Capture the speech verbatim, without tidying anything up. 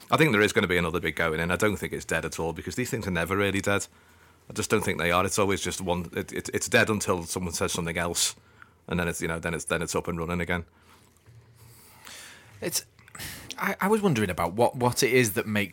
I think there is going to be another big going in. I don't think it's dead at all, because these things are never really dead. I just don't think they are. It's always just one. It, it, it's dead until someone says something else, and then it's you know then it's then it's up and running again. It's. I, I was wondering about what, what it is that makes